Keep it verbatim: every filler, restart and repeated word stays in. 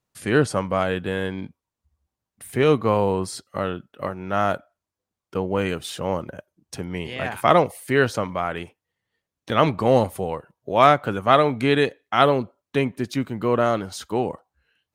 fear somebody, then field goals are are not the way of showing that to me. Yeah. Like if I don't fear somebody, then I'm going for it. Why? Because if I don't get it, I don't think that you can go down and score.